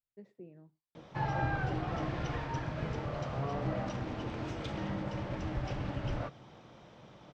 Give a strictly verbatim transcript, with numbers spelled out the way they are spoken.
Destino.